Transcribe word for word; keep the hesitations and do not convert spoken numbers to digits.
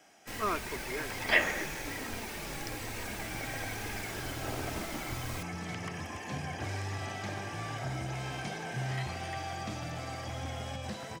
Ah, complimenti.